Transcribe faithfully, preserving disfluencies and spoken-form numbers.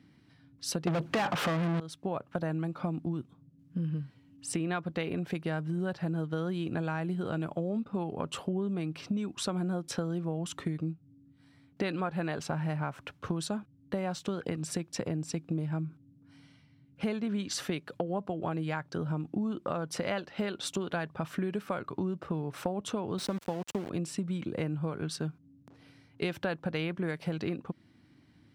Så det var derfor, han havde spurgt, hvordan man kom ud. Mm-hmm. Senere på dagen fik jeg at vide, at han havde været i en af lejlighederne ovenpå og truet med en kniv, som han havde taget i vores køkken. Den måtte han altså have haft på sig, da jeg stod ansigt til ansigt med ham. Heldigvis fik overboerne jagtet ham ud, og til alt held stod der et par flyttefolk ude på fortovet, som foretog en civil anholdelse. Efter et par dage blev jeg kaldt ind på